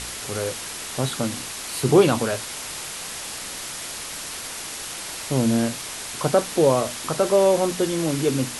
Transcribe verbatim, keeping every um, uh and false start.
これ、確かに。すごいな、これ。そうね。片っぽは、片側は本当にもう家めっ